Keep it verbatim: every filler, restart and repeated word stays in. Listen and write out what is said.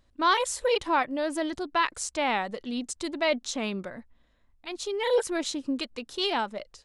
My sweetheart knows a little back stair that leads to the bedchamber, and she knows where she can get the key of it.